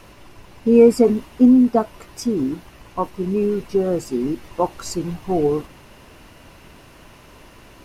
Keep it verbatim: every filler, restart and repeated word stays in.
He is an inductee of the New Jersey Boxing Hall.